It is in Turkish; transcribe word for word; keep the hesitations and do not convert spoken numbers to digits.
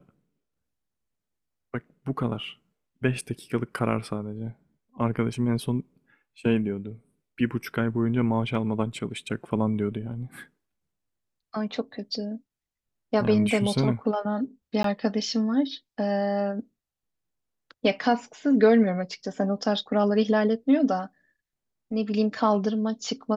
Bak bu kadar. Beş dakikalık karar sadece. Arkadaşım en son şey diyordu. Bir buçuk ay boyunca maaş almadan çalışacak falan diyordu yani. Ay çok kötü. Ya Yani benim de motor düşünsene. kullanan bir arkadaşım var. Ee, ya kasksız görmüyorum açıkçası. Hani o tarz kuralları ihlal etmiyor da ne bileyim kaldırıma çıkma